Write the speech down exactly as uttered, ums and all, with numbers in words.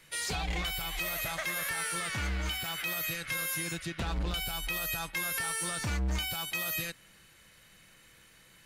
Tacula, tacula, tacula, tacula, tacula dentro, um tiro de tacula, tacula, tacula, tacula, tacula dentro.